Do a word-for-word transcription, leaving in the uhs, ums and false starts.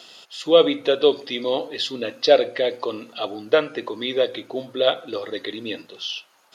Su hábitat óptimo es una charca con abundante comida que cumpla los requerimientos.